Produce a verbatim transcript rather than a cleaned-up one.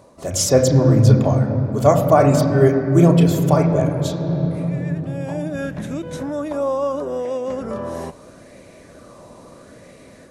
that sets Marines apart. With our fighting spirit, we don't just fight battles.